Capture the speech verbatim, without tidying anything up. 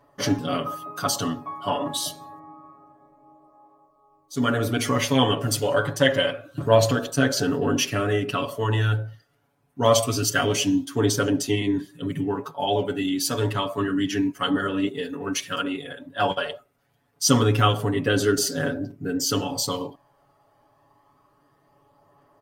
of custom homes. So my name is Mitch Rushlow. I'm a principal architect at Rost Architects in Orange County, California. Rost was established in twenty seventeen, and we do work all over the Southern California region, primarily in Orange County and L A. Some of the California deserts, and then some also